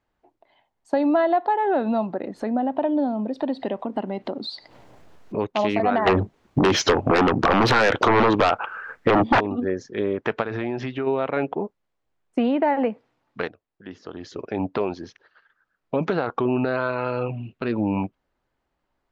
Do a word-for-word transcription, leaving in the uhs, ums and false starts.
Soy mala para los nombres, soy mala para los nombres, pero espero acordarme de todos. Ok, Vamos a ganar. vale. Listo. Bueno, vamos a ver cómo nos va. Entonces, eh, ¿te parece bien si yo arranco? Sí, dale. Bueno, listo, listo. Entonces, voy a empezar con una pregunta